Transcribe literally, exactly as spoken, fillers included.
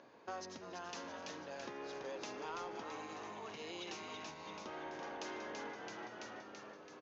tonight, and I spread my wings.